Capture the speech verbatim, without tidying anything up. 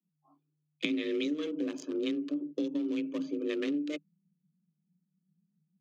En el mismo emplazamiento hubo muy posiblemente